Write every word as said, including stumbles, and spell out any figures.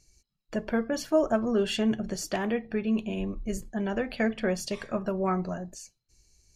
The purposeful evolution of the standard breeding aim is another characteristic of the warmbloods.